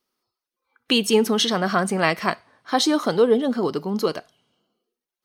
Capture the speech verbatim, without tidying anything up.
毕竟从市场的行情来看，还是有很多人认可我的工作的。